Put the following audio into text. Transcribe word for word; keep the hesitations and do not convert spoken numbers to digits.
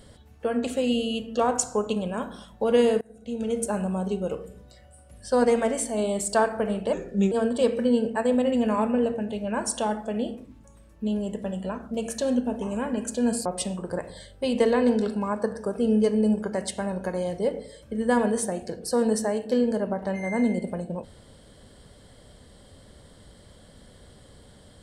Twenty five clothes போட்டிங்கன்னா ஒரு fifty minutes அந்த மாதிரி வரும். ஸோ அதே மாதிரி ஸ்டார்ட் பண்ணிவிட்டு நீங்கள் வந்துட்டு எப்படி நீங்கள் அதே மாதிரி நீங்கள் நார்மலில் பண்ணுறீங்கன்னா ஸ்டார்ட் பண்ணி நீங்கள் இது பண்ணிக்கலாம். நெக்ஸ்ட்டு வந்து பார்த்தீங்கன்னா நெக்ஸ்ட்டு நான் ஆப்ஷன் கொடுக்குறேன். இப்போ இதெல்லாம் உங்களுக்கு மாற்றுறதுக்கு வந்து இங்கேருந்து உங்களுக்கு டச் பண்ணது கிடையாது. இதுதான் வந்து சைக்கிள். ஸோ இந்த சைக்கிள்ங்கிற பட்டனில் தான் நீங்கள் இது பண்ணிக்கணும்.